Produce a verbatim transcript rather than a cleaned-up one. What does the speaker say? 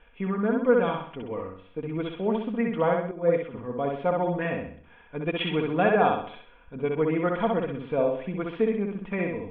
He remembered afterwards that he was forcibly dragged away from her by several men, and that she was led out, and that when he recovered himself, he was sitting at the table,